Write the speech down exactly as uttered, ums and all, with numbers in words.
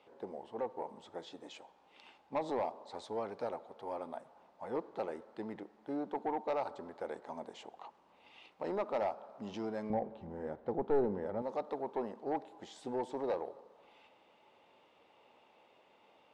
でもおそらくは難しいでしょう。まずは誘われたら断らない、迷ったら行ってみるというところから始めたらいかがでしょうか。今からにじゅうねんご、君はやったことよりもやらなかったことに大きく失望するだろう。